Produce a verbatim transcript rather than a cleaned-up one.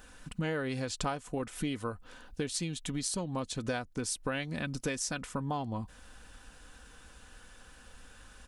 Mary has typhoid fever. There seems to be so much of that this spring, and they sent for Mama.